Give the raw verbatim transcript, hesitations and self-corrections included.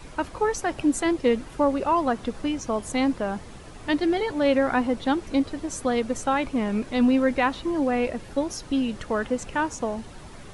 Of course I consented, for we all like to please old Santa, and a minute later I had jumped into the sleigh beside him, and we were dashing away at full speed toward his castle.